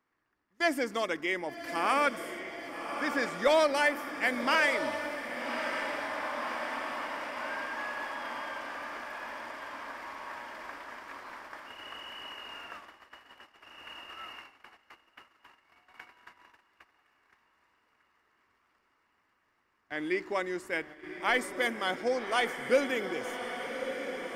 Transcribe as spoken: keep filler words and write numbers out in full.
This is not a game of cards. This is your life and mine. And Lee Kuan Yew said, I spent my whole life building this.